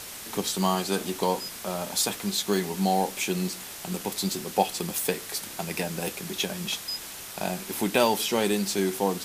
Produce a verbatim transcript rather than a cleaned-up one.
customizer, you've got uh, a second screen with more options, and the buttons at the bottom are fixed, and again they can be changed. Uh, if we delve straight into, for